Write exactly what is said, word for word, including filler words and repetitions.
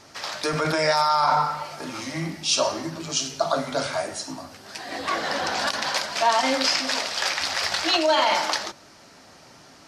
对不对呀？鱼小鱼不就是大鱼的孩子吗？感恩师父。另外。